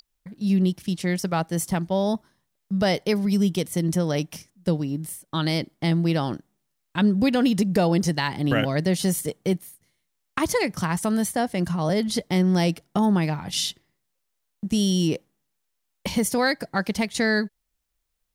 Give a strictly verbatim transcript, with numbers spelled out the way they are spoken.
unique features about this temple, but it really gets into like the weeds on it, and we don't I'm we don't need to go into that anymore. Right. There's just it's I took a class on this stuff in college, and like, oh my gosh, the historic architecture